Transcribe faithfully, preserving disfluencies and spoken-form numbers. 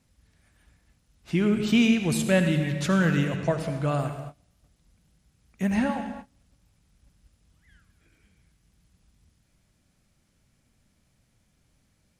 He, he will spend an eternity apart from God in hell.